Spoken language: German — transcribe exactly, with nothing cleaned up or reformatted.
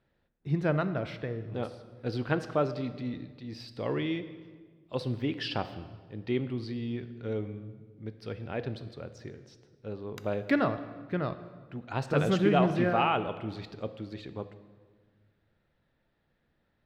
hintereinander stellen muss. Ja. Also du kannst quasi die, die, die Story aus dem Weg schaffen, indem du sie ähm, mit solchen Items und so erzählst. Also, weil genau, genau. Du hast dann als Spieler auch die Wahl, ob du sich, ob du sich überhaupt